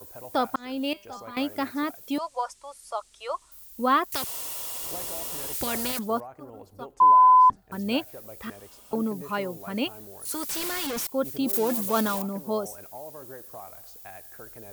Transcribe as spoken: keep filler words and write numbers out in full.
तपाईँले तपाईँकहाँ त्यो वस्तु सकियो वा पर्ने वस्तु भन्ने थाहा पाउनुभयो भने सूचीमा यसको टिपोट बनाउनुहोस्।